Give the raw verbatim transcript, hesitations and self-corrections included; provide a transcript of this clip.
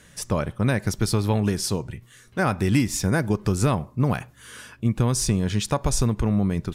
histórico, né? Que as pessoas vão ler sobre. Não é uma delícia, né? Gotosão? Não é. Então, assim, a gente tá passando por um momento